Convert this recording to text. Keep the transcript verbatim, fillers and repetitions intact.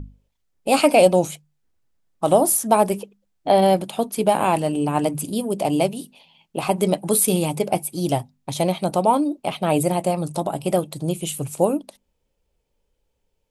هي حاجة إضافي. خلاص بعد كده آه بتحطي بقى على ال- على الدقيق وتقلبي لحد ما بصي هي هتبقى تقيلة، عشان احنا طبعا احنا عايزينها تعمل طبقة كده وتتنفش في الفرن.